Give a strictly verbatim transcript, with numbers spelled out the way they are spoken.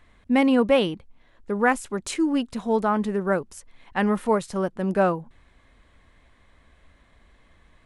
Many obeyed. The rest were too weak to hold on to the ropes and were forced to let them go.